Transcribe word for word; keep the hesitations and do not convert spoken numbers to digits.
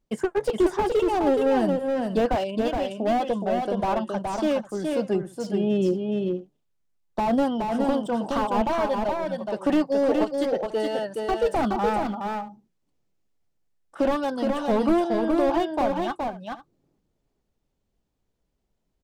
솔직히 사귀면은 얘가 애니를 좋아하든 말든 나랑 같이 볼 수도 있지. 나는 나는 좀 다 알아야 된다고 생각해. 그리고 어찌됐든 사귀잖아. 사귀잖아. 그러면은 결혼도 할 거 아니야?